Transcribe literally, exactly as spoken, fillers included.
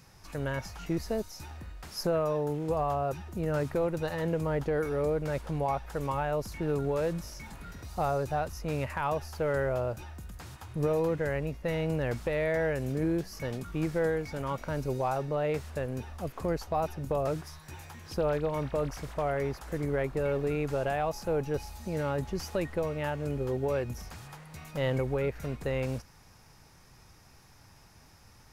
in Massachusetts. So, uh, you know, I go to the end of my dirt road and I can walk for miles through the woods uh, without seeing a house or a road or anything. There are bear and moose and beavers and all kinds of wildlife, and of course lots of bugs. So I go on bug safaris pretty regularly, but I also just, you know, I just like going out into the woods and away from things.